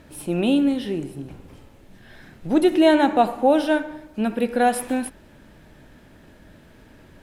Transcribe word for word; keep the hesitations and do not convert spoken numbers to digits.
семейной жизни. Будет ли она похожа на прекрасную